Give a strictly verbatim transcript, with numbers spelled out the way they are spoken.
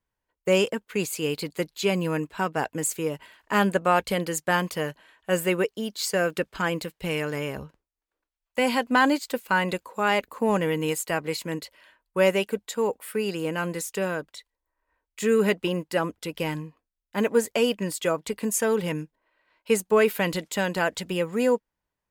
They appreciated the genuine pub atmosphere and the bartender's banter as they were each served a pint of pale ale. They had managed to find a quiet corner in the establishment where they could talk freely and undisturbed. Drew had been dumped again, and it was Aidan's job to console him. His boyfriend had turned out to be a real